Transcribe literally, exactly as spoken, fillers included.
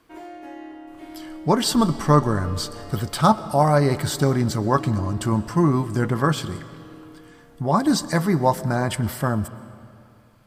What are some of the programs that the top R I A custodians are working on to improve their diversity? Why does every wealth management firm